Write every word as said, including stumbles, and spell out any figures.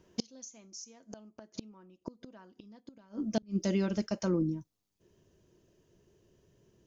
És l'essència del patrimoni cultural i natural de l'interior de Catalunya.